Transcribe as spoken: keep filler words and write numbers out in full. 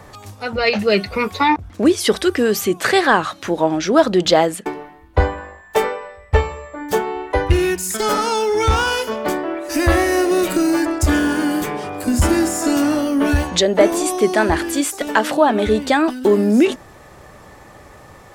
Ah bah il doit être content. Oui, surtout que c'est très rare pour un joueur de jazz. Jon Batiste est un artiste afro-américain au multi